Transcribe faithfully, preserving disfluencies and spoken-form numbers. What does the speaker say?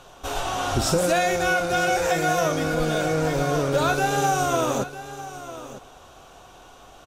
زینب داره نگاه میکنه. دادا